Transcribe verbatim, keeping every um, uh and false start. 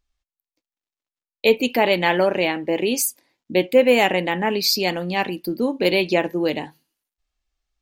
Etikaren alorrean, berriz, betebeharren analisian oinarritu du bere jarduera.